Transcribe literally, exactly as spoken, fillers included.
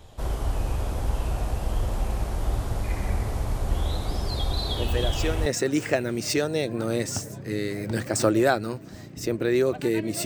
Confederaciones elijan a Misiones no es, eh, no es casualidad, ¿no? Siempre digo que Misiones